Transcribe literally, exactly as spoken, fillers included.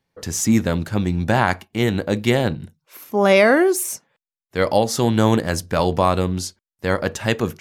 to see them coming back in again. Flares? They're also known as bell-bottoms. They're a type of